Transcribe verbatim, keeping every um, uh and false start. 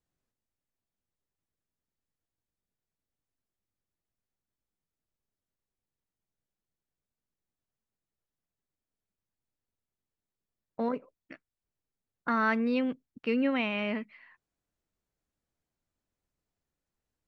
Ôi, ờ, nhưng kiểu như mà